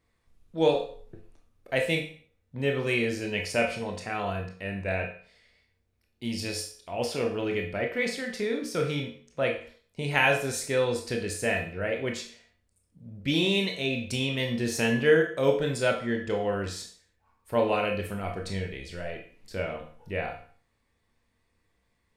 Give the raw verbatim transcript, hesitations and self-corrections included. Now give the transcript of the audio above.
Well, I think Nibali is an exceptional talent, and that he's just also a really good bike racer too. So he like he has the skills to descend, right? Which being a demon descender opens up your doors for a lot of different opportunities, right? So yeah.